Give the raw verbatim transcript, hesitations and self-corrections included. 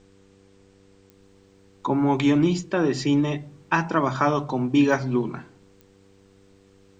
Como guionista de cine ha trabajado con Bigas Luna.